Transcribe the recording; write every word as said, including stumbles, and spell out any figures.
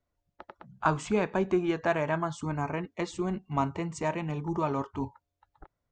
Auzia epaitegietara eraman zuen arren ez zuen mantentzearen helburua lortu.